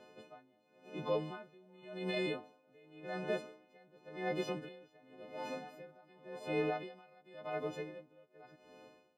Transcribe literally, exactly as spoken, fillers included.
y con más de un millón y medio de inmigrantes, gente se tiene que sonreírse. Si la vía más rápida para conseguir empleo es que la gente